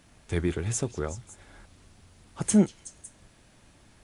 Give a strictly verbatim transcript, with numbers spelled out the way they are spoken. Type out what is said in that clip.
데뷔를 했었고요. 하여튼